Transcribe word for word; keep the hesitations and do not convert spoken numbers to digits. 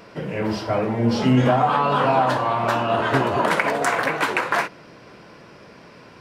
Euskal musika alda.